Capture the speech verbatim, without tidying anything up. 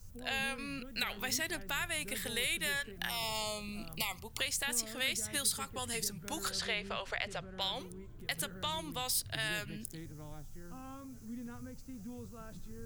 Um, nou, wij zijn een paar weken geleden um, naar een boekpresentatie geweest. Wil Schakman heeft een boek geschreven over Etta Palm. Etta Palm was... Um,